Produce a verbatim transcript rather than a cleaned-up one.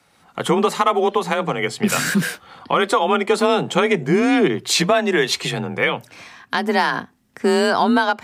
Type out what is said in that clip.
조금 더 살아보고 또 사연 보내겠습니다. 어릴 적 어머니께서는 저에게 늘 집안일을 시키셨는데요. 아들아, 그 엄마가